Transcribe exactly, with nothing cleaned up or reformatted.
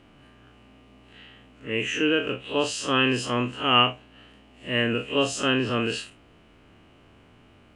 Make sure that the plus sign is on top and the plus sign is on this